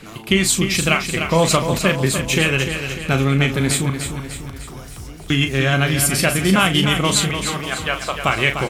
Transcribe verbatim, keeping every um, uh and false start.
Che succederà? Che cosa potrebbe succedere? Naturalmente nessuno. Qui eh, analisti siate dei maghi nei prossimi giorni a Piazza Affari. Ecco,